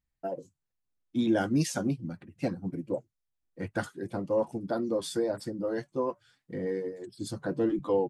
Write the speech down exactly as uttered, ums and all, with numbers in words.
Claro. Y la misa misma cristiana es un ritual. Estás, están todos juntándose haciendo esto. Eh, si sos católico,